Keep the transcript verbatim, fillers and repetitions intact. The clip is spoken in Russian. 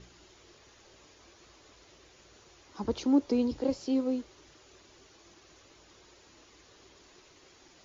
А почему ты некрасивый?